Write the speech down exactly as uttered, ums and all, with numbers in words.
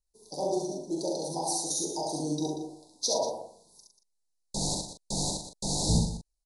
Rendez-vous le quatorze mars sur ce À très bientôt. Ciao.